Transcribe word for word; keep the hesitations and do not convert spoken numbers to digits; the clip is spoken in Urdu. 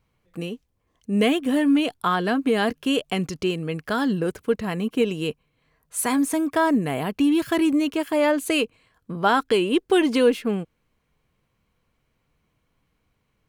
اپنے نئے گھر میں اعلی معیار کے انٹرٹینمنٹ کا لطف اٹھانے کے لیے سیمسنگ کا نیا ٹی وی خریدنے کے خیال سے واقعی پرجوش ہوں۔